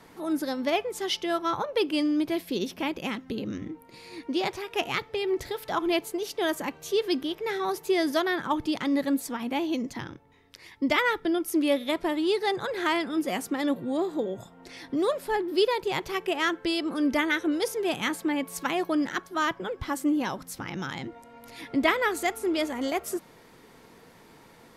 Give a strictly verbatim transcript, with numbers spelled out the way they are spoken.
unserem Weltenzerstörer und beginnen mit der Fähigkeit Erdbeben. Die Attacke Erdbeben trifft auch jetzt nicht nur das aktive Gegnerhaustier, sondern auch die anderen zwei dahinter. Danach benutzen wir Reparieren und heilen uns erstmal in Ruhe hoch. Nun folgt wieder die Attacke Erdbeben und danach müssen wir erstmal jetzt zwei Runden abwarten und passen hier auch zweimal. Danach setzen wir es ein letztes